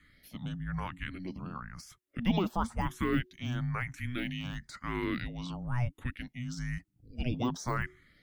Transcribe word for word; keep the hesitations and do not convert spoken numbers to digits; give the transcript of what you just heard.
so maybe you're not getting in other areas. I built my first website in nineteen ninety-eight. Uh, it was a real quick and easy little website.